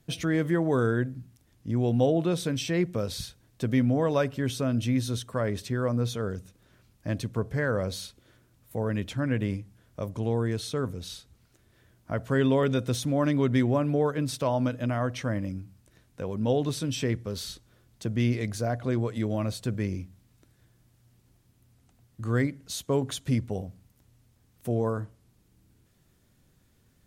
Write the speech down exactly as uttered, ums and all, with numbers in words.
ministry of your word, you will mold us and shape us to be more like your Son, Jesus Christ, here on this earth, and to prepare us for an eternity of glorious service. I pray, Lord, that this morning would be one more installment in our training that would mold us and shape us to be exactly what you want us to be. Great spokespeople for